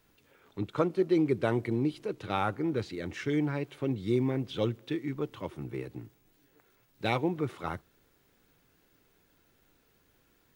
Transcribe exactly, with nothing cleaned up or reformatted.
und konnte den Gedanken nicht ertragen, dass sie an Schönheit von jemand sollte übertroffen werden. Darum befragte